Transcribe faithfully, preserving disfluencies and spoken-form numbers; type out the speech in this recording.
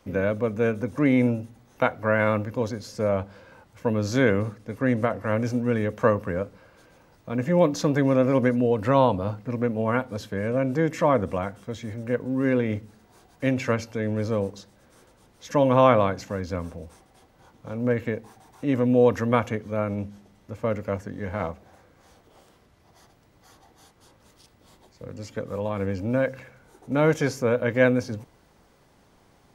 there, but the, the green background, because it's uh, from a zoo, the green background isn't really appropriate. And if you want something with a little bit more drama, a little bit more atmosphere, then do try the black, because you can get really interesting results. Strong highlights, for example, and make it even more dramatic than the photograph that you have. So just get the line of his neck. Notice that, again, this is